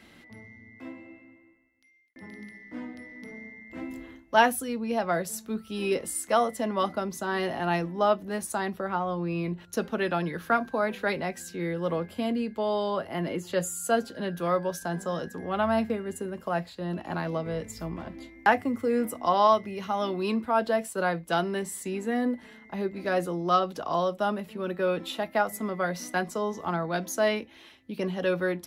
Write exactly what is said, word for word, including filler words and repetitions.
Lastly, we have our spooky skeleton welcome sign, and I love this sign for Halloween to put it on your front porch right next to your little candy bowl, and it's just such an adorable stencil. It's one of my favorites in the collection, and I love it so much. That concludes all the Halloween projects that I've done this season. I hope you guys loved all of them. If you want to go check out some of our stencils on our website, you can head over